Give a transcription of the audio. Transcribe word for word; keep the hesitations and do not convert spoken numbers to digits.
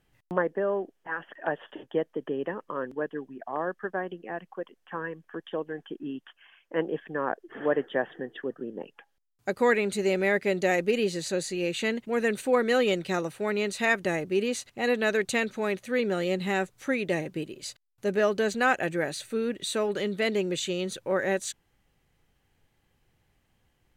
My bill asks us to get the data on whether we are providing adequate time for children to eat, and if not, what adjustments would we make? According to the American Diabetes Association, more than four million Californians have diabetes, and another ten point three million have pre-diabetes. The bill does not address food sold in vending machines or at schools.